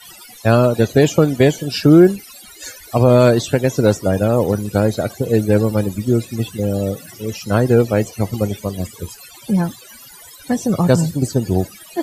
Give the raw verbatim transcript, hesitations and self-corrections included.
Ja, das wäre schon, wäre schon schön, aber ich vergesse das leider und da ich aktuell selber meine Videos nicht mehr äh, schneide, weiß ich noch immer nicht, wann was ist. Ja, das ist in Ordnung. Das ist ein bisschen doof.